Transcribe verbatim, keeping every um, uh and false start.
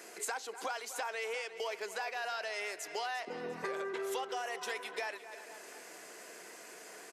I should probably sign a hit, boy, cause I got all the hits, boy. Fuck all that Drake, you got it.